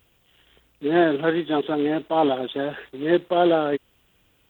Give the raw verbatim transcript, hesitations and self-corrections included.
네, 허리 장사 내 빨아서 내 빨아